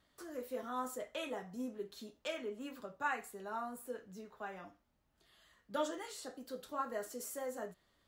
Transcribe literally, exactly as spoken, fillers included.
Notre référence est la Bible qui est le livre par excellence du croyant. Dans Genèse chapitre trois, versets seize à dix,